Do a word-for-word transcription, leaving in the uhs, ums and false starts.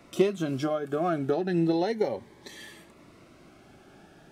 kids enjoy doing, building the Lego.